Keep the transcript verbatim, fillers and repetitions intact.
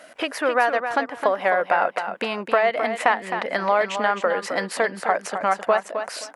Pigs were rather plentiful hereabout, being bred and fattened in large numbers in certain parts of North Wessex.